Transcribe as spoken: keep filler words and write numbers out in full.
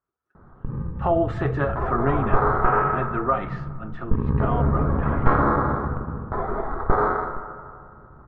Pole sitter Farina led the race until his car broke down.